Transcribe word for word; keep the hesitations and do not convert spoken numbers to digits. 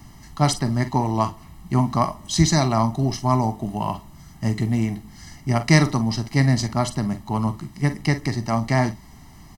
kastemekolla, jonka sisällä on kuusi valokuvaa, eikö niin? Ja kertomus, että kenen se kastemekko on, ketkä sitä on käyttänyt.